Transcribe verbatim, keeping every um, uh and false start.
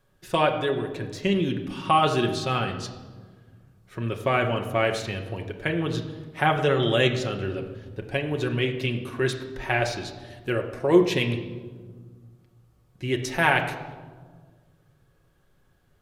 thought there were continued positive signs from the five-on-five standpoint. The Penguins have their legs under them. The Penguins are making crisp passes. They're approaching the attack